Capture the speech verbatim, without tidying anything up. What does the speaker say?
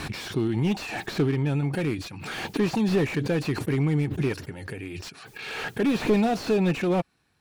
историческую нить к современным корейцам. То есть нельзя считать их прямыми предками корейцев. Корейская нация начала